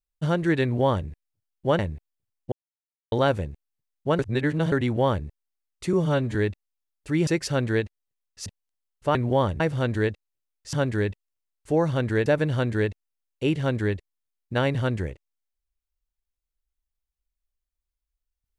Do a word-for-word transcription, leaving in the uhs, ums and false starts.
one oh one, one eleven, one thirty-one, two hundred, three six hundred, five one five hundred, six hundred, four hundred, seven hundred, eight hundred, nine hundred.